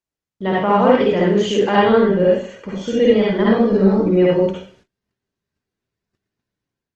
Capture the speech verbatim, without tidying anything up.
La parole est à Monsieur Alain Leboeuf, pour soutenir l'amendement numéro